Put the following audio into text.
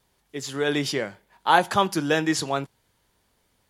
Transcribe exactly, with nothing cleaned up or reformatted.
It's really here. I've come to learn this one.